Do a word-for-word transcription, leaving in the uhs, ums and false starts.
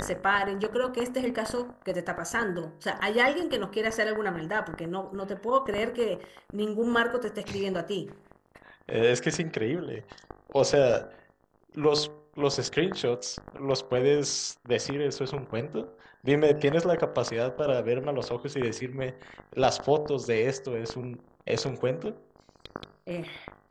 separen. Yo creo que este es el caso que te está pasando. O sea, hay alguien que nos quiere hacer alguna maldad, porque no, no te puedo creer que ningún Marco te esté escribiendo a ti. Es que es increíble. O sea, los, los screenshots, ¿los puedes decir eso es un cuento? Dime, ¿tienes la capacidad para verme a los ojos y decirme las fotos de esto es un, es un cuento? Eh,